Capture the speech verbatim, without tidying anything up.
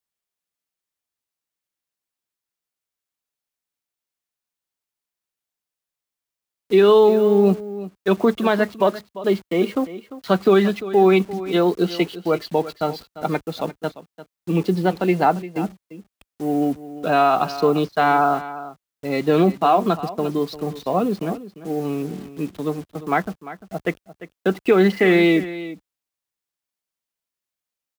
Eu, eu curto mais Xbox que PlayStation, só que hoje, tipo, eu, eu sei que tipo, o Xbox, tá, a Microsoft tá muito desatualizada, assim. o, a, a Sony tá é, dando um pau na questão dos consoles, né, o, em todas as marcas, até que, até que, tanto que hoje você...